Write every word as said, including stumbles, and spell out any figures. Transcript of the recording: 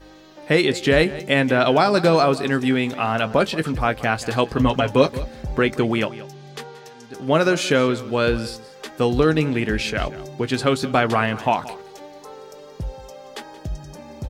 Hey, it's Jay, and uh, a while ago I was interviewing on a bunch of different podcasts to help promote my book, Break the Wheel. One of those shows was the Learning Leaders Show, which is hosted by Ryan Hawk.